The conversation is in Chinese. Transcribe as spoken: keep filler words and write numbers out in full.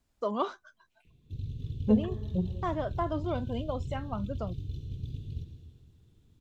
懂了，肯定大个大多数人肯定都向往这种